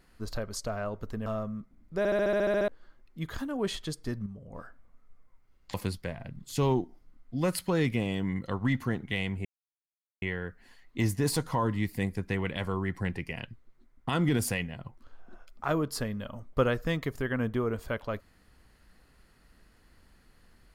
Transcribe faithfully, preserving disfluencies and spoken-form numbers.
this type of style, but then um, that you kind of wish it just did more. Stuff is bad. So let's play a game, a reprint game here. Is this a card you think that they would ever reprint again? I'm gonna say no. I would say no, but I think if they're gonna do an effect like